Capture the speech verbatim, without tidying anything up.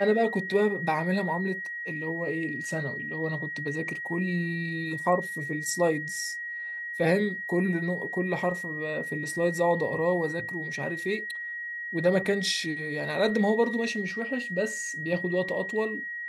انا بقى كنت بقى بعملها معامله اللي هو ايه الثانوي، اللي هو انا كنت بذاكر كل حرف في السلايدز، فاهم؟ كل نو... كل حرف ب- في السلايدز اقعد اقراه واذاكره ومش عارف ايه. وده ما كانش يعني على قد ما هو برضو ماشي مش وحش، بس بياخد وقت اطول.